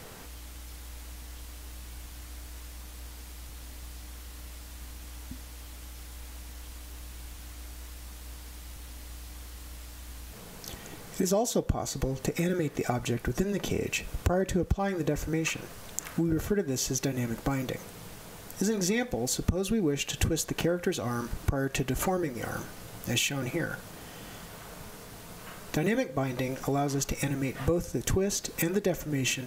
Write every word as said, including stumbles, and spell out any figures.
It is also possible to animate the object within the cage prior to applying the deformation. We refer to this as dynamic binding. As an example, suppose we wish to twist the character's arm prior to deforming the arm, as shown here. Dynamic binding allows us to animate both the twist and the deformation